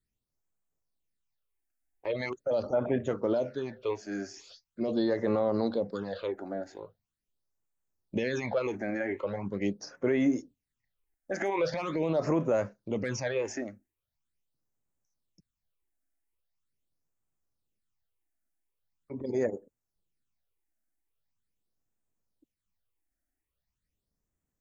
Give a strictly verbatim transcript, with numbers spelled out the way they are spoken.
A mí me gusta bastante el chocolate, entonces no te diría que no, nunca podría dejar de comer así. De vez en cuando tendría que comer un poquito. Pero y, es como mezclarlo con una fruta, lo pensaría así. ¿Tú qué dirías?